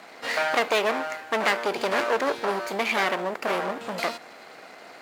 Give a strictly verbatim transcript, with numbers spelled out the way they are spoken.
പ്രത്യേകം ഉണ്ടാക്കിയിരിക്കുന്ന ഒരു റൂട്ട്സിൻ്റെ ഹെയർ റിമൂവൽ ക്രീമും ഉണ്ട്.